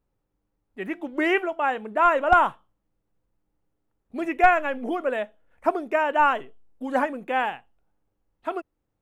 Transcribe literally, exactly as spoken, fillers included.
อย่างที่กูบีฟลงไปมึงได้ปะล่ะมึงจะแก้ไงมึงพูดมาเลยถ้ามึงแก้ได้กูจะให้มึงแก้ถ้ามึง